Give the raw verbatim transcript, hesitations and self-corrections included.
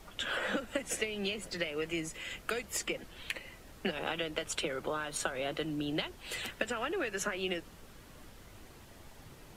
Staying yesterday with his goat skin. No, I don't. That's terrible. I'm sorry, I didn't mean that. But I wonder where this hyena...